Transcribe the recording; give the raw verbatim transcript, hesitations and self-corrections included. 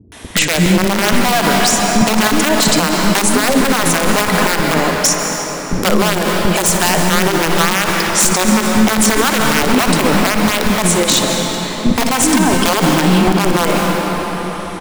Treading on waters may not touch him as though he was a one-hand boat. But lo, his fat body revived, stiffened, and solidified into an upright position, and his tongue gave him a leg.